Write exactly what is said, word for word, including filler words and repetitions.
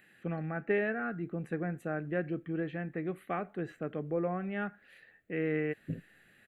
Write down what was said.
Sono a Matera, di conseguenza il viaggio più recente che ho fatto è stato a Bologna e